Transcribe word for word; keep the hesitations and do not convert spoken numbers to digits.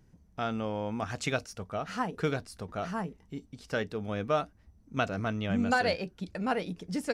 あの、まあ、はちがつとか、はい、くがつとか、はい、行きたいと思えばまだ間に合います。まだ行き、まだ行き、実